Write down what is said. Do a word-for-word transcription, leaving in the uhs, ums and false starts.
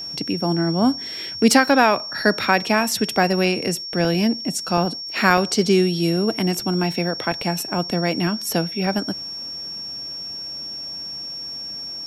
to be vulnerable. We talk about her podcast, which by the way is brilliant. It's called How to Do You, and it's one of my favorite podcasts out there right now. So if you haven't listened,